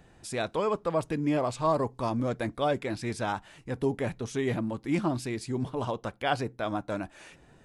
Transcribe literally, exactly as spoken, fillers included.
siellä toivottavasti nielas haarukkaan myöten kaiken sisään ja tukehtui siihen, mutta ihan siis jumalauta käsittämätön.